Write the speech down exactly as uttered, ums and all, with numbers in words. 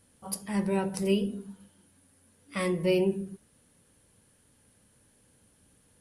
Abruptly, and being